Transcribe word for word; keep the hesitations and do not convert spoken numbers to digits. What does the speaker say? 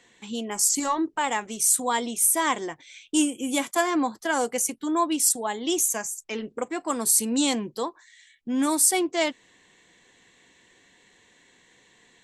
imaginación para visualizarla. Y, y ya está demostrado que si tú no visualizas el propio conocimiento, no se inter